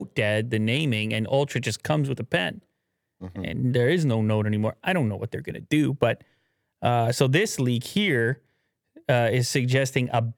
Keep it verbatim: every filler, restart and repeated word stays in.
dead, the naming, and Ultra just comes with a pen. Mm-hmm. And there is no note anymore. I don't know what they're going to do. But uh, so this leak here uh, is suggesting a